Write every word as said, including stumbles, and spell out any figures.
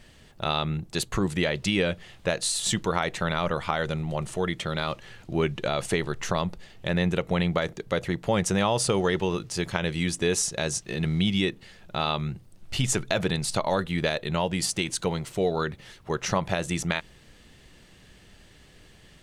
um, disprove the idea that super high turnout or higher than one forty turnout would uh, favor Trump, and they ended up winning by by three points. And they also were able to kind of use this as an immediate um, piece of evidence to argue that in all these states going forward where Trump has these ma-